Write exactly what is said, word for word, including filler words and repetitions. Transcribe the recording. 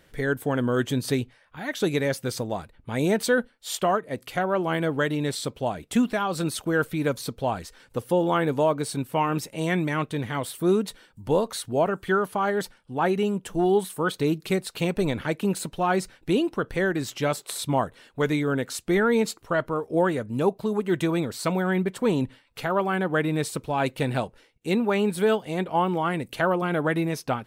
Prepared for an emergency? I actually get asked this a lot. My answer? Start at Carolina Readiness Supply. two thousand square feet of supplies. The full line of Augustin Farms and Mountain House Foods, books, water purifiers, lighting, tools, first aid kits, camping and hiking supplies. Being prepared is just smart. Whether you're an experienced prepper or you have no clue what you're doing or somewhere in between, Carolina Readiness Supply can help. In Waynesville and online at carolina readiness dot